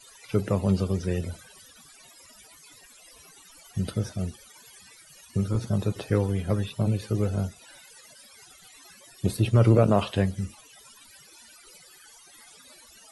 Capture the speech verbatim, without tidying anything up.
stirbt auch unsere Seele. Interessant. Interessante Theorie, habe ich noch nicht so gehört. Müsste ich mal drüber nachdenken.